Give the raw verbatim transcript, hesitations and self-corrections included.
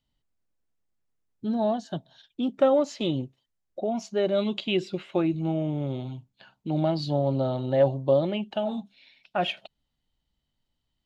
Nossa. Então, assim, considerando que isso foi num, numa zona, né, urbana, então acho